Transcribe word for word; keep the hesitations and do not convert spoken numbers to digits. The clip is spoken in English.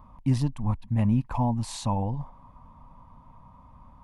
Is it what many call the soul?